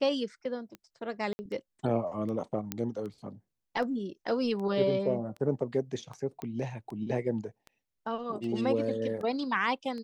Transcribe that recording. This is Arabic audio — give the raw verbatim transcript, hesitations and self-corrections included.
تتكيف كده وانت بتتفرج عليه بجد. اه اه لا لا فعلا جامد قوي فعلا. قوي قوي و طير انت طير انت بجد الشخصيات كلها كلها جامده اه و وماجد الكدواني معاه كان